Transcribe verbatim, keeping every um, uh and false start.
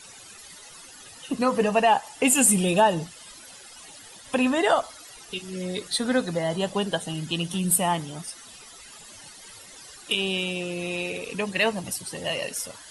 No, pero para, eso es ilegal. Primero, eh, yo creo que me daría cuenta si alguien tiene quince años. Eh, no creo que me suceda eso.